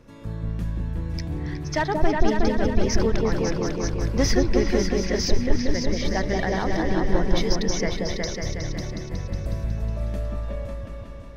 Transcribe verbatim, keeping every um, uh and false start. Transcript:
Start off by painting the base coat on your skin. This will give your skin a smooth finish that will allow the nail polishes to set.